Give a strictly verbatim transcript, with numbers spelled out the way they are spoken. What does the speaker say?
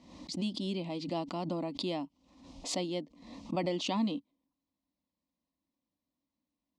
رشدی کی رہائش گاہ کا دورہ کیا۔ سید وڈل شاہ نے